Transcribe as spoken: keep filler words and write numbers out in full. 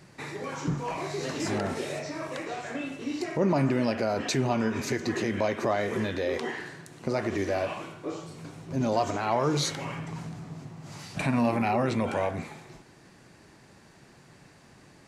Yeah. Wouldn't mind doing like a two hundred fifty K bike ride in a day, because I could do that in eleven hours, ten, eleven hours, no problem.